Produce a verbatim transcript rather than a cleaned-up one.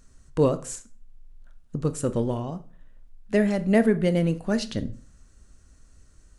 books, the books of the law, there had never been any question.